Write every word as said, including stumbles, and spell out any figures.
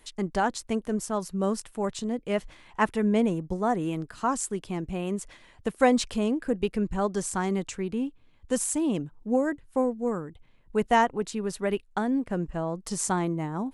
and Dutch think themselves most fortunate if, after many bloody and costly campaigns, the French king could be compelled to sign a treaty, the same, word for word, with that which he was ready uncompelled to sign now